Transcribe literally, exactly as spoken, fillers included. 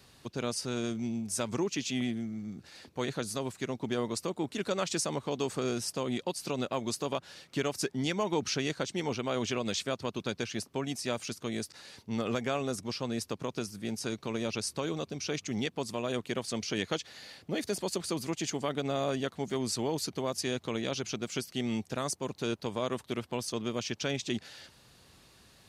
Teraz zawrócić i pojechać znowu w kierunku Białegostoku. Kilkanaście samochodów stoi od strony Augustowa. Kierowcy nie mogą przejechać, mimo że mają zielone światła. Tutaj też jest policja, wszystko jest legalne, zgłoszony jest to protest, więc kolejarze stoją na tym przejściu, nie pozwalają kierowcom przejechać. No i w ten sposób chcą zwrócić uwagę na, jak mówią, złą sytuację kolejarzy, przede wszystkim transport towarów, który w Polsce odbywa się częściej